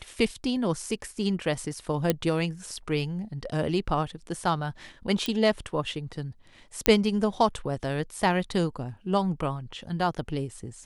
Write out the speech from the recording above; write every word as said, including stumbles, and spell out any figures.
fifteen or sixteen dresses for her during the spring and early part of the summer when she left Washington, spending the hot weather at Saratoga, Long Branch, and other places.